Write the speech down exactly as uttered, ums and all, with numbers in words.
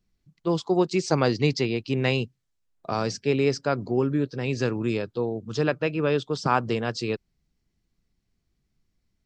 तो उसको वो चीज समझनी चाहिए कि नहीं, अ, इसके लिए इसका गोल भी उतना ही जरूरी है। तो मुझे लगता है कि भाई उसको साथ देना चाहिए।